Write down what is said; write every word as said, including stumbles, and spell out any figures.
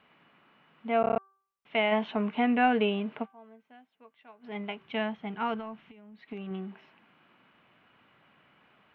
There were fairs from Campbell Lane, performances, workshops and lectures, and outdoor film screenings.